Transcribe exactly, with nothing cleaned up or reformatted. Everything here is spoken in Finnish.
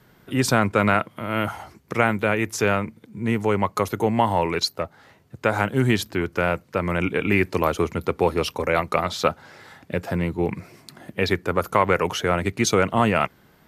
isäntänä äh, brändää itseään niin voimakkaasti kuin on mahdollista. Ja tähän yhdistyy tämä tämmöinen liittolaisuus nyt Pohjois-Korean kanssa, että he niin kuin esittävät kaveruksia ainakin kisojen ajan.